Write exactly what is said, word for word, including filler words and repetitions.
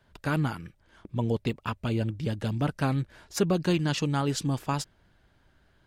kanan, mengutip apa yang dia gambarkan sebagai nasionalisme fasik.